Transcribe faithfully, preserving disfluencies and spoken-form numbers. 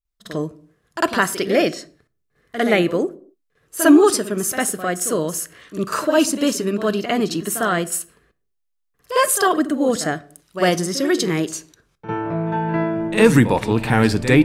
bottle, a plastic lid, a label, some water from a specified source, and quite a bit of embodied energy besides. Let's start with the water. Where does it originate? Every bottle carries a date